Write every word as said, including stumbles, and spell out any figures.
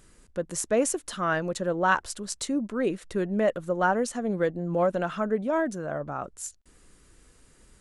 But the space of time which had elapsed was too brief to admit of the latter's having ridden more than a hundred yards thereabouts.